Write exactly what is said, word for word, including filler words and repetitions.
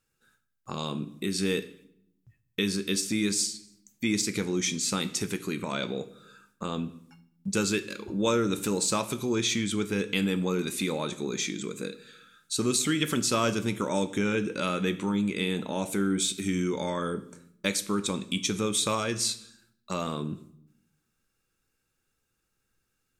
Um, is it is is theist, theistic evolution scientifically viable? Um, does it? What are the philosophical issues with it, and then what are the theological issues with it? So those three different sides, I think, are all good. Uh, they bring in authors who are experts on each of those sides. Um,